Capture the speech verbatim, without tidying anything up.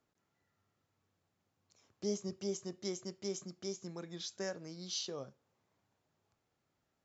песня песня песня песни песни моргенштерна и еще